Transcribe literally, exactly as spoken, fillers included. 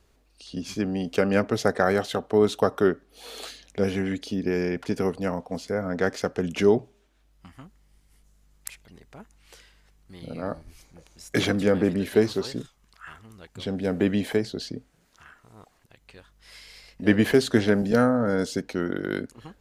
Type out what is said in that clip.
qui s'est mis, qui a mis un peu sa carrière sur pause, quoique là j'ai vu qu'il est peut-être revenir en concert, un gars qui s'appelle Joe. Mm-hmm. Je connais pas. Mais voilà. euh, Et j'aime bien Babyface aussi. Ah, j'aime bien Babyface aussi. Ah, d'accord. Babyface, ce que j'aime bien, euh, c'est que mm-hmm.